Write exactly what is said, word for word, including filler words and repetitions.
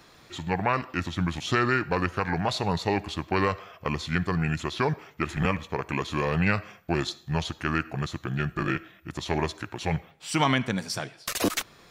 Eso es normal, esto siempre sucede, va a dejar lo más avanzado que se pueda a la siguiente administración y al final pues para que la ciudadanía pues no se quede con ese pendiente de estas obras que pues son sumamente necesarias.